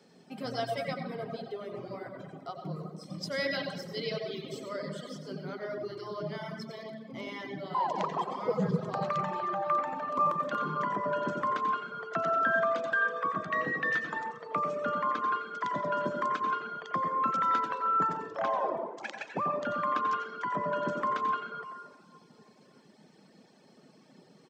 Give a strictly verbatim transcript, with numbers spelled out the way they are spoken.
because I think I'm going to be doing more uploads. Sorry about this video being short, it's just another little announcement, and uh, tomorrow there's probably going to be